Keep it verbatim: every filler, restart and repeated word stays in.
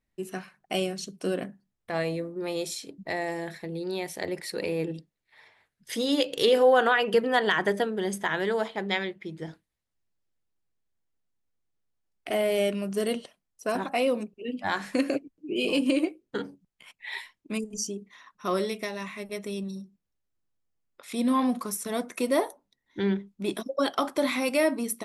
صح، ايوه شطورة. طيب ماشي، آه خليني أسألك سؤال. في ايه هو نوع الجبنة اللي عادة بنستعمله واحنا بنعمل البيتزا؟ آه الموتزاريلا. صح، صح. ايوه موتزاريلا. صح. ايه. ماشي. هقولك على حاجة تاني. في نوع مكسرات كده، امم بي هو اكتر حاجة